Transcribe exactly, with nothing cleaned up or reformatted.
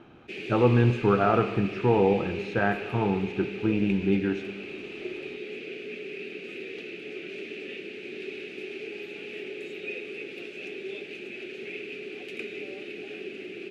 Elements were out of control and sacked homes, depleting meager